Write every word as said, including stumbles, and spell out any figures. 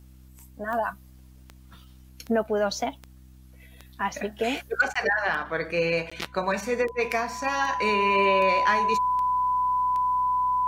nada, no pudo ser. Así que... No pasa nada, porque como ese desde casa eh, hay